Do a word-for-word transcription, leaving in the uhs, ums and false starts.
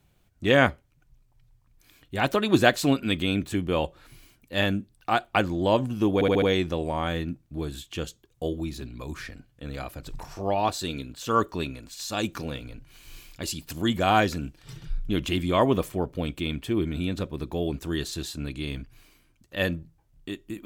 Yeah. Yeah, I thought he was excellent in the game too, Bill. And I, I loved the way, way the line was just always in motion in the offensive, crossing and circling and cycling. And I see three guys, and you know J V R with a four-point game too. I mean, he ends up with a goal and three assists in the game. And it, it